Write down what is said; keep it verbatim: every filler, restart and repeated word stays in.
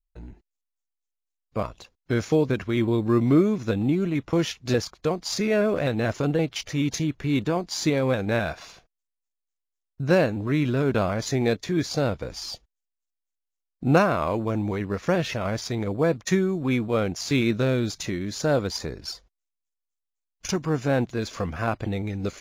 But, before that we will remove the newly pushed disk.conf and H T T P.conf. Then reload I Singer two service. Now when we refresh I Singer Web two we won't see those two services. To prevent this from happening in the